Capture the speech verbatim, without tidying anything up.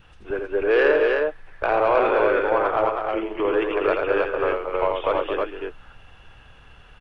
زلزله در حال ما این دوره‌ای که بالاخره پارسال که